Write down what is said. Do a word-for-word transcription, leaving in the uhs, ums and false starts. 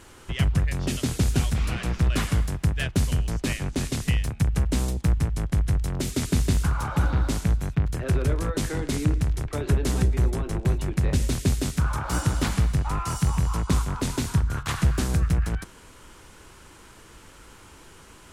The apprehension of the Southside Slayer, Death Toll stands at ten. Has it ever occurred to you that the president might be the one who wants you dead?